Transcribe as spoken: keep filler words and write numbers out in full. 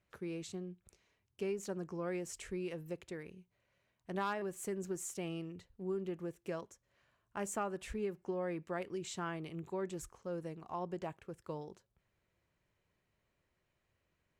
creation, gazed on the glorious tree of victory. And I with sins was stained, wounded with guilt. I saw the tree of glory brightly shine in gorgeous clothing, all bedecked with gold.